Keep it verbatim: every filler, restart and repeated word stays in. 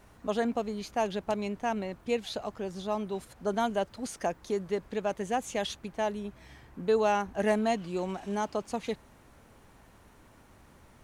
Możemy powiedzieć tak, że pamiętamy pierwszy okres rządów Donalda Tuska, kiedy prywatyzacja szpitali była remedium na to, co się